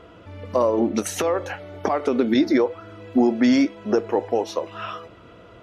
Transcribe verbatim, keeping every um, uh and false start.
Uh, the third part of the video will be the proposal.